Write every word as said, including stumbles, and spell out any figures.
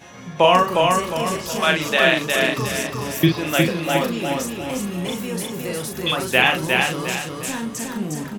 Born, born, born, somebody that, that, that, using like, like, like, like that, that, that, that.